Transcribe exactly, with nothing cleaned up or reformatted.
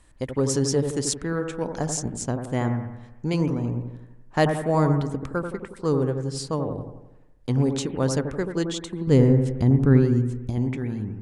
It was as if the spiritual essence of them, mingling, had formed the perfect fluid of the soul, in which it was a privilege to live and breathe and dream.